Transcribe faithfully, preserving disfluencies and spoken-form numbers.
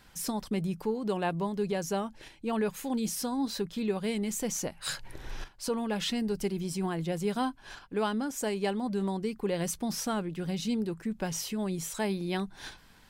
centres médicaux dans la bande de Gaza et en leur fournissant ce qui leur est nécessaire. Selon la chaîne de télévision Al Jazeera, le Hamas a également demandé que les responsables du régime d'occupation israélien